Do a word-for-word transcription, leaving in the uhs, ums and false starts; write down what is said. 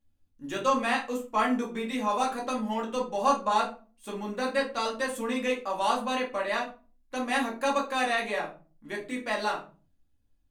ਜਦੋਂ ਮੈਂ ਉਸ ਪਣਡੁੱਬੀ ਦੀ ਹਵਾ ਖ਼ਤਮ ਹੋਣ ਤੋਂ ਬਹੁਤ ਬਾਅਦ ਸਮੁੰਦਰ ਦੇ ਤਲ 'ਤੇ ਸੁਣੀ ਗਈ ਆਵਾਜ਼ ਬਾਰੇ ਪੜ੍ਹਿਆ ਤਾਂ ਮੈਂ ਹੱਕਾ ਬੱਕਾ ਰਹਿ ਗਿਆ ਵਿਅਕਤੀ ਪਹਿਲਾ